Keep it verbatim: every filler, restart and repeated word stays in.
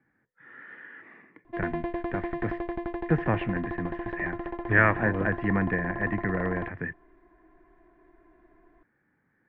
dann das, das, das war schon ein bisschen was fürs Herz. Ja, als, als jemand, der Eddie Guerrero ja tatsächlich